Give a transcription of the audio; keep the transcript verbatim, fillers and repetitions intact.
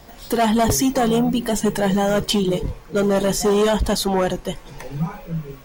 Tras la cita olímpica se trasladó a Chile, donde residió hasta su muerte.